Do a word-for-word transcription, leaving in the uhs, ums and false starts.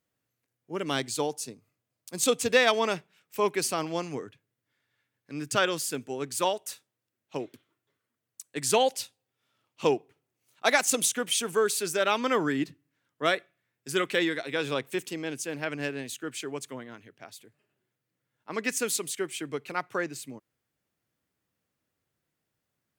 What am I exalting? And so today I want to focus on one word. And the title is simple: exalt hope. Exalt hope. I got some scripture verses that I'm going to read, right? Is it okay? You guys are like fifteen minutes in, haven't had any scripture. What's going on here, Pastor? I'm going to get some, some scripture, but can I pray this morning?